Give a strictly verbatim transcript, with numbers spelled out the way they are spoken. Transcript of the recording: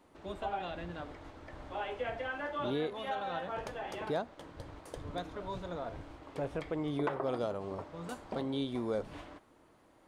कौन सा लगा रहे हैं जनाब? ये कौन सा लगा रहे हैं? क्या कैपेसिटर कौन सा लगा रहे हैं? कैपेसिटर पंजी यू एफ का लगा रहा हूँ। कौन सा? पंजी यू एफ।